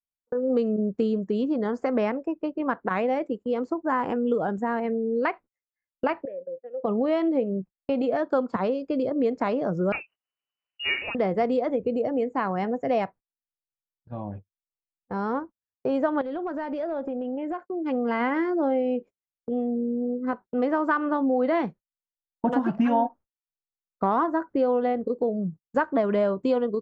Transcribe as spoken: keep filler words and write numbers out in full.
Ừm, mình tìm tí thì nó sẽ bén cái cái cái mặt đáy đấy, thì khi em xúc ra em lựa làm sao em lách lách để để cho nó còn nguyên hình cái đĩa cơm cháy, cái đĩa miến cháy ở dưới. Để ra đĩa thì cái đĩa miến xào của em nó sẽ đẹp. Rồi. Đó, thì xong rồi đến lúc mà ra đĩa rồi thì mình mới rắc hành lá rồi, ừm, hạt mấy rau răm, rau mùi đấy. Có cho Mà hạt thích tiêu ăn không? Có, rắc tiêu lên cuối cùng, rắc đều đều tiêu lên cuối